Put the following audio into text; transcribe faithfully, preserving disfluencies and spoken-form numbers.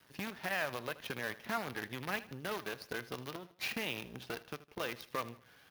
If you have a lectionary calendar, you might notice there's a little change that took place from